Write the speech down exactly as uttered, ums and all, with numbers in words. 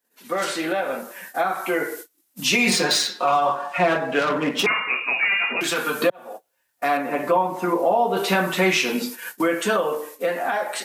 verse eleven, after Jesus uh, had uh, rejected the devil and had gone through all the temptations, we're told in Acts